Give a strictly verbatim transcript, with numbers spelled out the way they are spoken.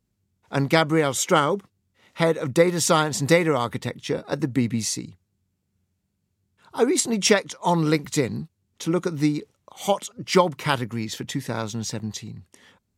and Gabrielle Straub, Head of Data Science and Data Architecture at the B B C. I recently checked on LinkedIn to look at the hot job categories for two thousand seventeen.